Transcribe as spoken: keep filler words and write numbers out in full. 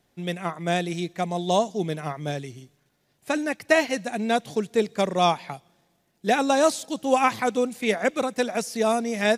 من أعماله كما الله من أعماله. فلنجتهد أن ندخل تلك الراحة لئلا يسقط أحد في عبرة العصيان هذه